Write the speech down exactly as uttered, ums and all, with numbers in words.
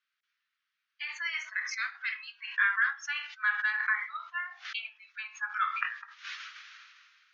Esa distracción permite a Ramsay matar a Lothar en defensa propia.